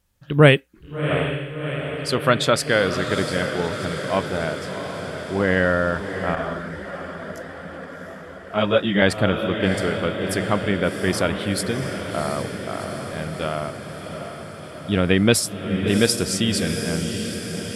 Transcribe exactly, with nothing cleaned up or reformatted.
Right. Right. So Francesca is a good example kind of, of that, where um, I'll let you guys kind of look into it, but it's a company that's based out of Houston, uh, uh, and uh, you know they missed they missed a season, and